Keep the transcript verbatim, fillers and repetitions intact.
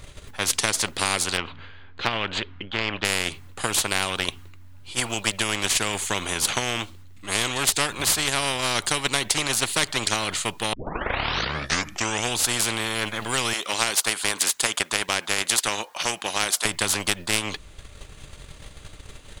has tested positive. College Game Day personality. He will be doing the show from his home. And we're starting to see how uh, covid nineteen is affecting college football. Through a whole season, and really, Ohio State fans just take it day by day. Just to hope Ohio State doesn't get dinged